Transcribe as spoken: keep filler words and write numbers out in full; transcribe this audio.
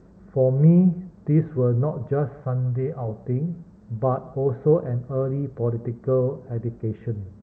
For me, this was not just Sunday outing, but also an early political education.